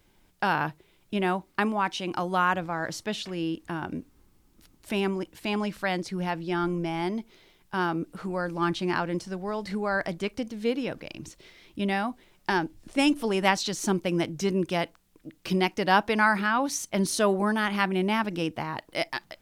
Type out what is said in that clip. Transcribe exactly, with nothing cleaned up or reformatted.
uh, you know, I'm watching a lot of our, especially um, family family friends who have young men um, who are launching out into the world who are addicted to video games. You know, um, thankfully, that's just something that didn't get connected up in our house, and so we're not having to navigate that.